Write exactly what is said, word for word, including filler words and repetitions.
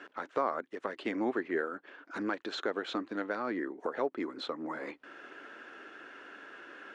I thought if I came over here, I might discover something of value or help you in some way.